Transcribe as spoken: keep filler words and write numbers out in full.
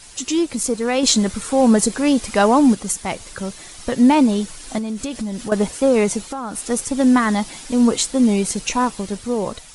After due consideration, the performers agreed to go on with the spectacle, but many and indignant were the theories advanced as to the manner in which the news had travelled abroad.